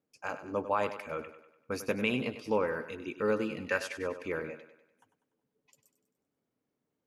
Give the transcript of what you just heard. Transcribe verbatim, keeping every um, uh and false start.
at Llwydcoed was the main employer in the early industrial period.